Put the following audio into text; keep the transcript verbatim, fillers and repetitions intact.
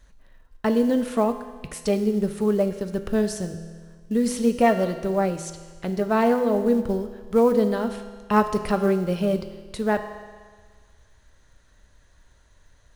A linen frock, extending the full length of the person, loosely gathered at the waist, and a veil or wimple broad enough, after covering the head, to wrap